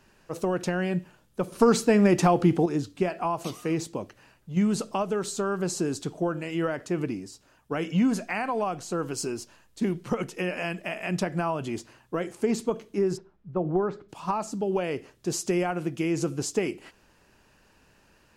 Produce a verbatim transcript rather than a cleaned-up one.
authoritarian, the first thing they tell people is get off of Facebook. Use other services to coordinate your activities, right? Use analog services to pro- and, and technologies, right? Facebook is the worst possible way to stay out of the gaze of the state.